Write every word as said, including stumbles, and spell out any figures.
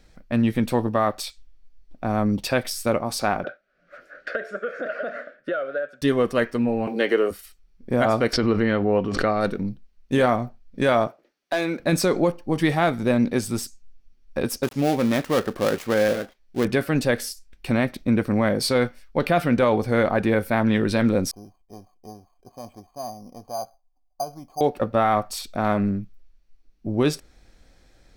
and you can talk about um, texts that are sad. Yeah, but they have to deal with like the more negative yeah. aspects of living in a world with God, and yeah, yeah, and and so what what we have then is this. It's it's more of a network approach where where different texts connect in different ways. So what Catherine Dell, with her idea of family resemblance, is, is, is essentially saying is that as we talk about um, wisdom